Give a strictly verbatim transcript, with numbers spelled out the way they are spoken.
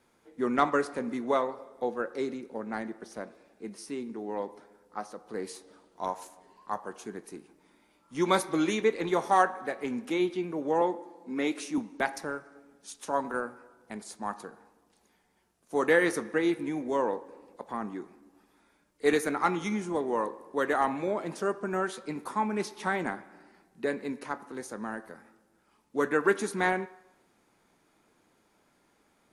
your numbers can be well over eighty or ninety percent in seeing the world as a place of opportunity. You must believe it in your heart that engaging the world makes you better, stronger, and smarter. For there is a brave new world upon you. It is an unusual world where there are more entrepreneurs in communist China than in capitalist America, where the richest man